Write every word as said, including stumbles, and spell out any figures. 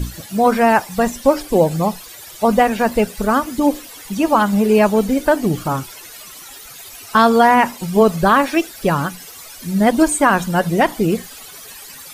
може безкоштовно одержати правду Євангелія води та духа. Але вода життя недосяжна для тих,